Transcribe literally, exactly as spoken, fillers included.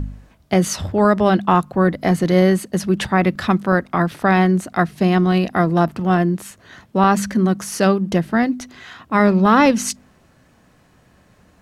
as horrible and awkward as it is, as we try to comfort our friends, our family, our loved ones, loss can look so different. Our lives